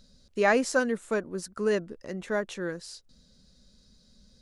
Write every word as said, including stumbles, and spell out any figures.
The ice underfoot was glib and treacherous.